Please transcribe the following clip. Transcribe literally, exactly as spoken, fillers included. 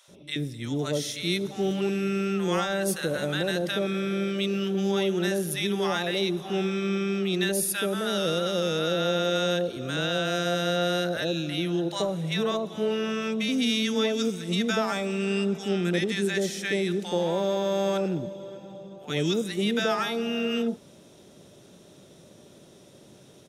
إذ يغشيكم النعاس أمنة منه وينزل عليكم من السماء ماء ليطهركم به ويذهب عنكم رجز الشيطان ويذهب عنكم